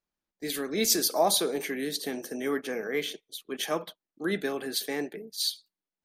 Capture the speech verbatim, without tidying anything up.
These releases also introduced him to newer generations, which helped rebuild his fan base.